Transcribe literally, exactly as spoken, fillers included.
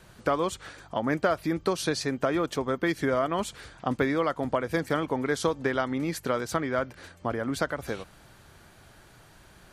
aumenta a ciento sesenta y ocho. P P y Ciudadanos han pedido la comparecencia en el Congreso de la ministra de Sanidad, María Luisa Carcedo.